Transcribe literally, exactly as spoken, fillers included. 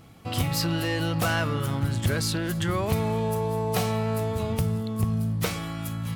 Keeps a little Bible on his dresser drawer.